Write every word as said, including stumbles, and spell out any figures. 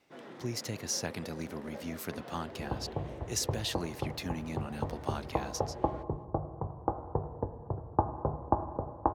Please take a second to leave a review for the podcast, especially if you're tuning in on Apple Podcasts.